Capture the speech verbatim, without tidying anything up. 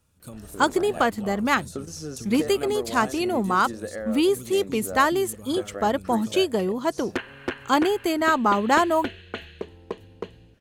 અગ્નિપથ દરમિયાન રિતિકની છાતીનું માપ વીસથી પિસ્તાલીસ ઇંચ પર પહોંચી ગયું હતું અને તેના બાવડાનો